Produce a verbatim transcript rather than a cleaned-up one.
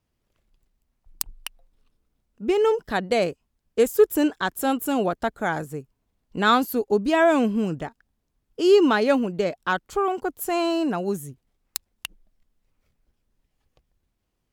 Binom ka dɛ asuten atenten wɔ Takoradi, nanso obiara nhuu da. Eyi ma yɛhu dɛ atoro nkotee na wodzi.